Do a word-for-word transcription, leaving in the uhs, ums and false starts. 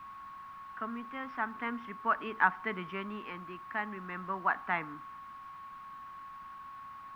Commuters sometimes report it after the journey and they can't remember what time.